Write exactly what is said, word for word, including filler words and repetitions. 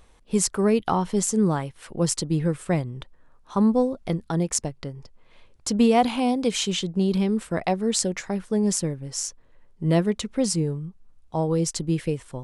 His great office in life was to be her friend, humble and unexpected, to be at hand if she should need him for ever so trifling a service, never to presume, always to be faithful.